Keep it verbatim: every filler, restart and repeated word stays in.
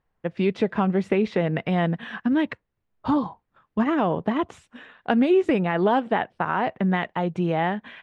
a future conversation. And I'm like, oh, wow, that's amazing. I love that thought and that idea.